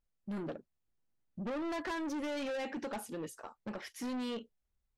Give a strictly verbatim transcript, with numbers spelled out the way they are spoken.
なんだろう。どんな感じで予約とかするんですか？なんか普通に